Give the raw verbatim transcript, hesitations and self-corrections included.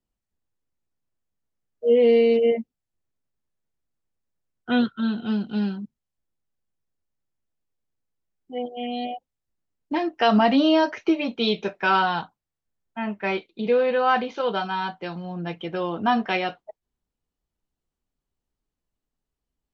へえ。うんうんうんうん。へえ。なんかマリンアクティビティとか、なんかいろいろありそうだなって思うんだけど、なんかやっ、